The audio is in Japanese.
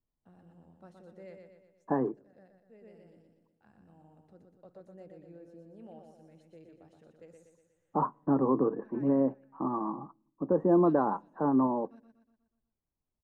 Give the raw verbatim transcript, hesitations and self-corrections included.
あの場所で、はい、スウェーデンにあのと訪ねる友人にもお勧めしている場所です。あ、なるほどですね。はい、あ、私はまだあの